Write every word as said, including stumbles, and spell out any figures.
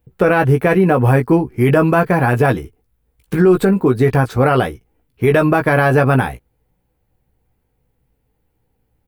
उत्तराधिकारी नभएको हिडम्बाका राजाले त्रिलोचनको जेठा छोरालाई हिडम्बाका राजा बनाए।